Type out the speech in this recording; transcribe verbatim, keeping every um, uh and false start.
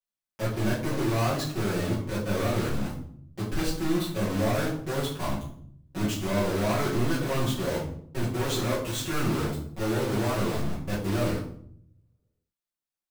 are connected to rods carrying, at their other, the pistons of large force pumps, which draw the water in at one stroke and force it out to sternwards below the waterline at the other.